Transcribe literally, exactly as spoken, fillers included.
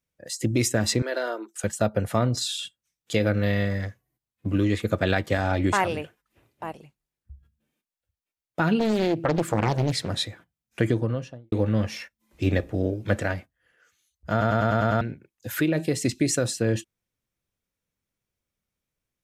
Στην πίστα σήμερα Verstappen fans και έγανε μπλούζες και καπελάκια Lewis Πάλι, πάλι. Πάλι πρώτη φορά δεν έχει σημασία. Το γεγονός σαν γεγονός είναι που μετράει. Α, φύλακες της πίστας